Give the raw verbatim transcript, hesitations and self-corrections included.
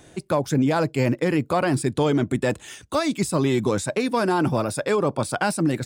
leikkauksen jälkeen eri karenssitoimenpiteet kaikissa liigoissa, ei vain N H L:ssä, Euroopassa, S M-liigassa,